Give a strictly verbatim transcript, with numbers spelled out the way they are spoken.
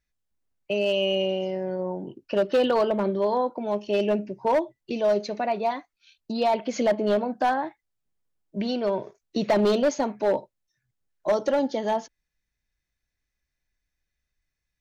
eh, creo que lo, lo mandó, como que lo empujó y lo echó para allá, y al que se la tenía montada vino y también le zampó otro hinchazazo